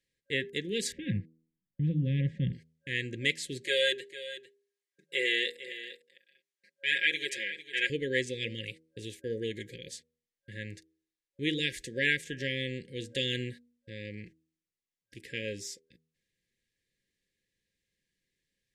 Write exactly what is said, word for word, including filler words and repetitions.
it, it was fun. It was a lot of fun. And the mix was good. Good. It, it, I had a good time. And I hope it raised a lot of money because it was for a really good cause. And we left right after John was done um, because